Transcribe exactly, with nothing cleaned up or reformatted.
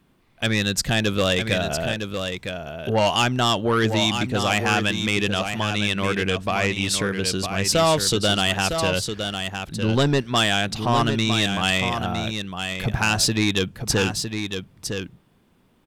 I mean, it's kind of like, I mean, uh, it's kind of like, uh, well, I'm not worthy well, because not I haven't made enough money in order to buy these services myself. So then I have to, so then I have to limit my autonomy and my, autonomy uh, and my capacity to capacity to to